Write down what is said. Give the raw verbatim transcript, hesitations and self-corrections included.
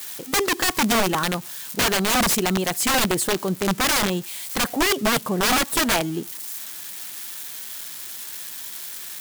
del Ducato di Milano, guadagnandosi l'ammirazione dei suoi contemporanei, tra cui Niccolò Machiavelli.